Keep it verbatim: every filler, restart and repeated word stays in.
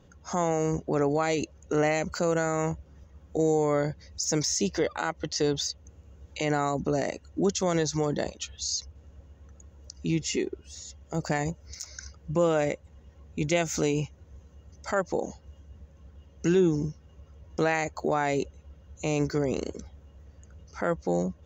home with a white lab coat on, or some secret operatives in all black? Which one is more dangerous? You choose, okay? But you definitely purple, blue, black, white, and green. Purple,